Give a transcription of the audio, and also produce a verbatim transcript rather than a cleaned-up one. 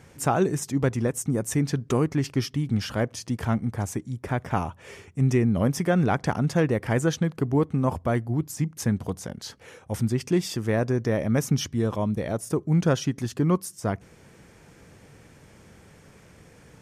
Zahl ist über die letzten Jahrzehnte deutlich gestiegen, schreibt die Krankenkasse I K K. In den neunzigern lag der Anteil der Kaiserschnittgeburten noch bei gut siebzehn Prozent. Offensichtlich werde der Ermessensspielraum der Ärzte unterschiedlich genutzt, sagt